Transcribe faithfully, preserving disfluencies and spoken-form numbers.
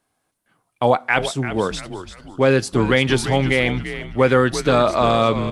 Our absolute worst. Whether it's the Rangers home game, whether it's the um,